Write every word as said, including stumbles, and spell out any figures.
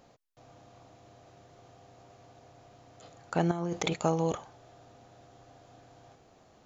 каналы триколор